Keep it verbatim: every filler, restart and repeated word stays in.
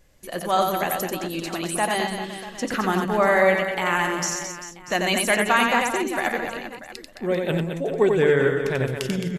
as well as the rest of the E U twenty-seven, to come on board, and then they started buying vaccines for everybody. Right, and what were their kind of key